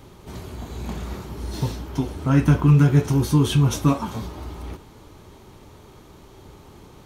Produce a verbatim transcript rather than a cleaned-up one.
ほっとライタ君だけ逃走しました。